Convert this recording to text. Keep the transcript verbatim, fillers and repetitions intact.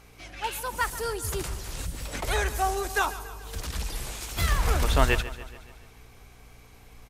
Elles sont partout ici. Attention à des...